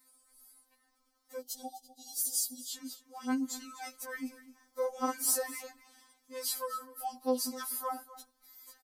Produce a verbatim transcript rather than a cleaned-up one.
The toll is the switches one, two, and three. The one setting is for vocals in the front.